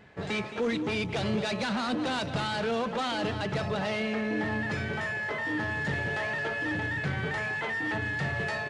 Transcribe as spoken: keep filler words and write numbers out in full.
उल्टी गंगा यहाँ का कारोबार अजब है।